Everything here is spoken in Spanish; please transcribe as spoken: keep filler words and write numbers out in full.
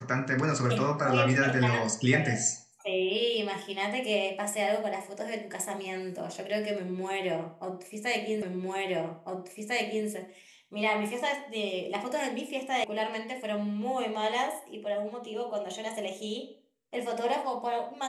importante, bueno, sobre Es todo para muy la vida de los importante. clientes. Sí, imagínate que pase algo con las fotos de tu casamiento. Yo creo que me muero. O tu fiesta de quince, me muero. O tu fiesta de quince. Mira, mi fiesta de, las fotos de mi fiesta particularmente fueron muy malas y por algún motivo cuando yo las elegí, el fotógrafo por un